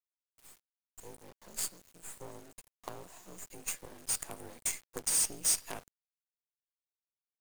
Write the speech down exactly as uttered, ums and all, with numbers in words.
Volvo also informed how health insurance coverage would cease at